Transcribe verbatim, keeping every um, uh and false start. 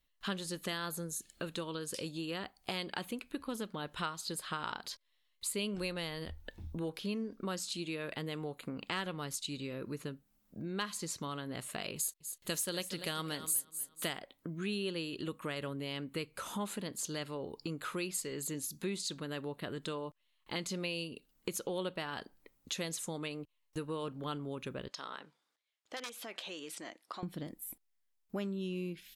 hundreds of thousands of dollars a year. And I think because of my pastor's heart, seeing women walk in my studio and then walking out of my studio with a massive smile on their face. They've selected, selected garments, garments that really look great on them. Their confidence level increases, is boosted when they walk out the door. And to me, it's all about transforming the world one wardrobe at a time. That is so key, isn't it? Confidence. When you